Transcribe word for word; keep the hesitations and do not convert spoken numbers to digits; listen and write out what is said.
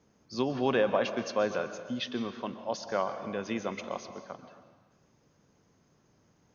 So wurde er beispielsweise als die Stimme von Oscar in der Sesamstraße bekannt.